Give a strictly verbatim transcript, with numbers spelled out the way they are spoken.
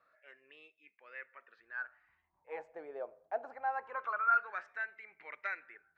en mí y poder patrocinar este video. Antes que nada quiero aclarar algo bastante importante.